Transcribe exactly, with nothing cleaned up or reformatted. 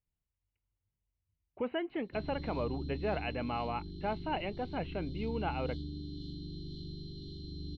Kusancin ƙasar Kamaru da Jihar Adamawa ta sa ‘yan ƙasashen biyu na aurata